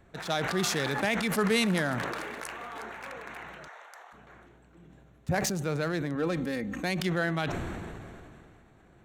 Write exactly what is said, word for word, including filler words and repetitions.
I appreciate it. Thank you for being here. Texas does everything really big. Thank you very much.